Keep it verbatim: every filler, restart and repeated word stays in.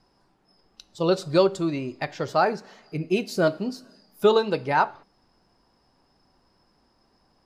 So let's go to the exercise. In each sentence, fill in the gap.